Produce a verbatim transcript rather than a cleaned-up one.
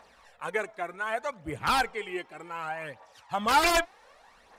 अगर करना है तो बिहार के लिए करना है। हमारे